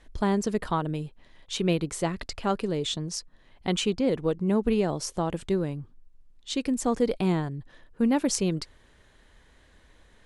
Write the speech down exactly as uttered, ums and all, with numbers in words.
plans of economy, she made exact calculations, and she did what nobody else thought of doing. She consulted Anne, who never seemed